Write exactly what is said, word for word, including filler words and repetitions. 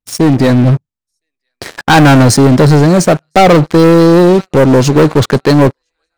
Sí, entiendo. Ah, no, no, sí, entonces en esa parte, por los huecos que tengo